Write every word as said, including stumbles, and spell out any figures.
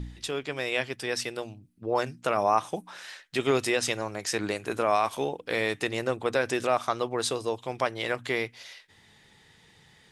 El hecho de que me digas que estoy haciendo un buen trabajo, yo creo que estoy haciendo un excelente trabajo, eh, teniendo en cuenta que estoy trabajando por esos dos compañeros que